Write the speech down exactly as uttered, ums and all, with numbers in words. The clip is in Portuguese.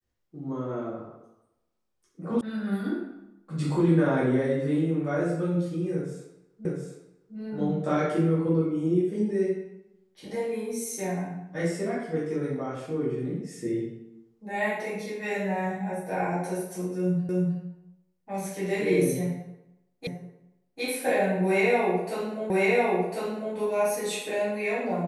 uma de culinária. Aí vem várias banquinhas montar aqui no meu condomínio e vender. Que delícia. Aí será que vai ter lá embaixo hoje? Eu nem sei. Né? Tem que ver, né? As datas, tudo. Nossa, que É. delícia. E frango, eu, todo mundo, eu, todo mundo gosta de frango e eu não.